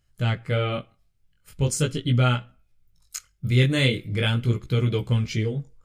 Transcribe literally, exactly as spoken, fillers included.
tak v podstate iba v jednej Grand Tour, ktorú dokončil,